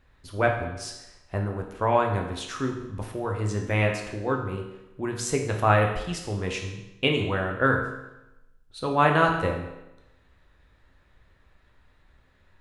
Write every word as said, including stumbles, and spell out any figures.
his weapons, and the withdrawing of his troop before his advance toward me would have signified a peaceful mission anywhere on earth. So why not then?